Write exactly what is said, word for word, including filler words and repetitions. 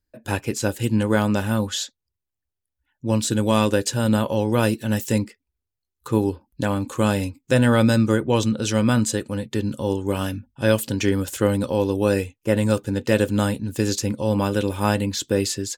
packets I've hidden around the house. Once in a while they turn out all right and I think, cool, now I'm crying. Then I remember it wasn't as romantic when it didn't all rhyme. I often dream of throwing it all away, getting up in the dead of night and visiting all my little hiding spaces,